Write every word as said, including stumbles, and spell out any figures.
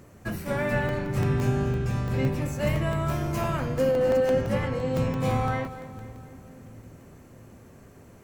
Because they don't want it anymore.